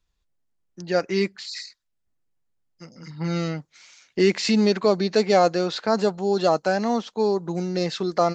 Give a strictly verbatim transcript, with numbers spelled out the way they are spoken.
यार एक हम्म एक सीन मेरे को अभी तक याद है उसका, जब वो जाता है ना उसको ढूंढने, सुल्तान